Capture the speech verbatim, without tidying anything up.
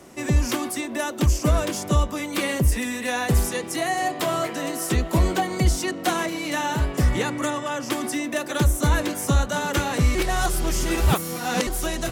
Вижу тебя душой, чтобы не терять все те годы, секундами считая. Я провожу тебя, красавица, до рая. Я смущаюсь.